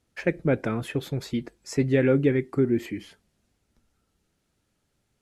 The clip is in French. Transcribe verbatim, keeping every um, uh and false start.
Chaque matin, sur son site, ses dialogues avec Colossus.